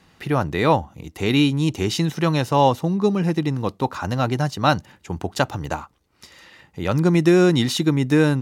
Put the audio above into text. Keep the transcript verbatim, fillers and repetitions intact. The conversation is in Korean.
필요한데요. 대리인이 대신 수령해서 송금을 해드리는 것도 가능하긴 하지만 좀 복잡합니다. 연금이든 일시금이든